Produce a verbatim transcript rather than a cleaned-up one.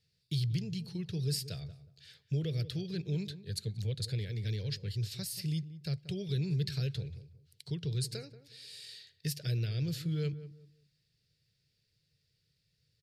Ich bin die Kulturista, Moderatorin und, jetzt kommt ein Wort, das kann ich eigentlich gar nicht aussprechen, Facilitatorin mit Haltung. Kulturista ist ein Name für